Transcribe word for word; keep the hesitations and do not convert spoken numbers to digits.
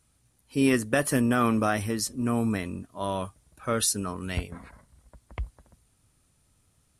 He is better known by his "nomen" or personal name.